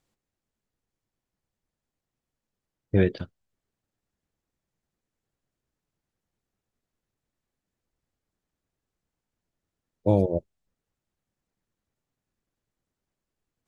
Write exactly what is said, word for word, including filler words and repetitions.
Evet. O